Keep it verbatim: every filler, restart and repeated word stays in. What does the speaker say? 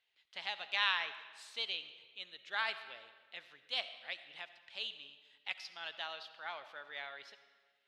to have a guy sitting in the driveway every day, right? You'd have to pay me X amount of dollars per hour for every hour he sits.